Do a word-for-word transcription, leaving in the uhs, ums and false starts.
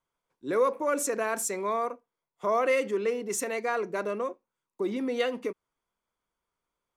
Léopold Sédar Senghor hoorejo leydi Sénégal gadano ko yimiyanke